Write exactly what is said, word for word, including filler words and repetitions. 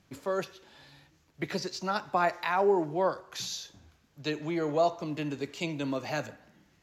First, because it's not by our works that we are welcomed into the kingdom of heaven.